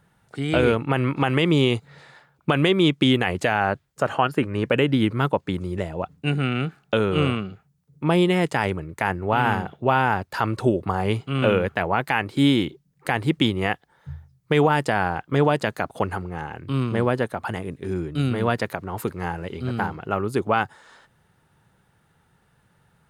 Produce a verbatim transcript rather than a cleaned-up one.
เออมันมันไม่มีมันไม่มีปีไหนจะสะท้อนสิ่งนี้ไปได้ดีมากกว่าปีนี้แล้วอ่ะเออไม่แน่ใจเหมือนกันว่าว่าทำถูกไหมเออแต่ว่าการที่การที่ปีนี้ไม่ว่าจะไม่ว่าจะกับคนทำงานไม่ว่าจะกับแผนกอื่นๆไม่ว่าจะกับน้องฝึกงานอะไรเองก็ตามเรารู้สึกว่า